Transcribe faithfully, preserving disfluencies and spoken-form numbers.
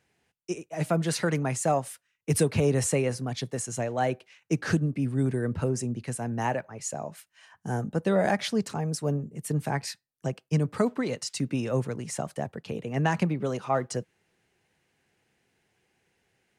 if I'm just hurting myself, it's okay to say as much of this as I like. It couldn't be rude or imposing because I'm mad at myself. Um, but there are actually times when it's in fact like inappropriate to be overly self-deprecating. And that can be really hard to